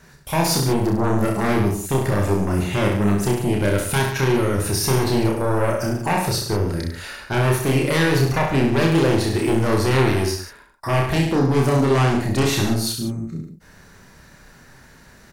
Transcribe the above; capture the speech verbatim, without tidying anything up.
possibly the one that I would think of in my head when I'm thinking about a factory or a facility or an office building. And if the air isn't properly regulated in those areas, are people with underlying conditions